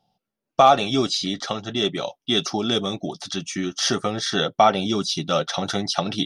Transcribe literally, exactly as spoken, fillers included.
巴陵右旗长城列表列出内蒙古自治区赤峰市巴陵右旗的长城墙体。